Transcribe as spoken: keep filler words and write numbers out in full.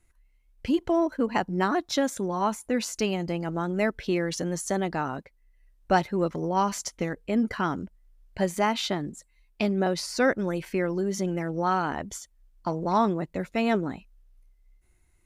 People who have not just lost their standing among their peers in the synagogue, but who have lost their income, possessions, and most certainly fear losing their lives, along with their family.